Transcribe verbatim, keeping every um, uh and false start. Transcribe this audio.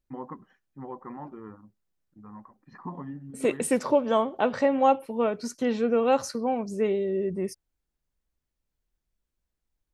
me, recom- tu me recommandes, euh, ça me donne encore plus envie d'y C'est jouer. c'est trop bien. Après, moi, pour euh, tout ce qui est jeu d'horreur, souvent, on faisait des